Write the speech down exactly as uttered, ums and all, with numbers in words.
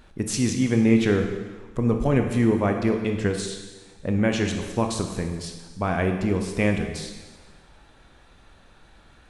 It sees even nature from the point of view of ideal interests and measures the flux of things by ideal standards.